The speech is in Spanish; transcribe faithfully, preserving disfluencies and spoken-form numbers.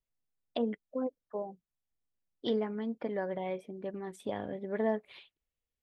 El cuerpo y la mente lo agradecen demasiado, es verdad.